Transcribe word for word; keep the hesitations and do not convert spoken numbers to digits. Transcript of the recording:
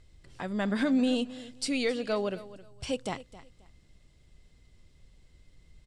I remember me two years ago would have picked at